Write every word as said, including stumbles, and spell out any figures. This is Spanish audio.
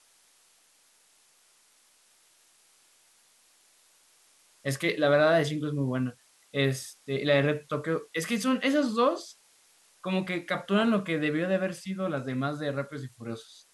Es que la verdad la de cinco es muy buena. Este, y la de Red Tokyo, es que son esas dos como que capturan lo que debió de haber sido las demás de Rápidos y Furiosos.